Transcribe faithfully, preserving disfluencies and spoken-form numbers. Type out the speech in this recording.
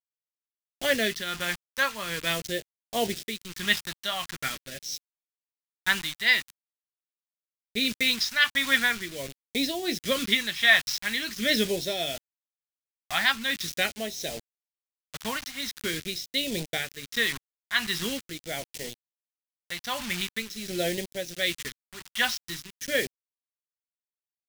I know, Turbo. Don't worry about it. I'll be speaking to Mister Dark about this. And he did. He's being snappy with everyone. He's always grumpy in the sheds, and he looks miserable, sir. I have noticed that myself. According to his crew, he's steaming badly too, and is awfully grouchy. They told me he thinks he's alone in preservation, which just isn't true.